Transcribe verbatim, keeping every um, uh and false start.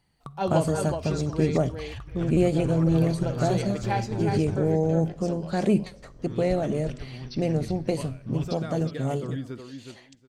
Pasa exactamente igual. Un día llega un niño a su casa y llegó con un carrito que puede valer menos un peso, no importa lo que valga.